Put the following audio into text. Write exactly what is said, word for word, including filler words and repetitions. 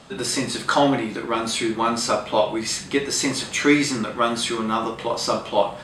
the sense of comedy that runs through one subplot. We get the sense of treason that runs through another plot subplot.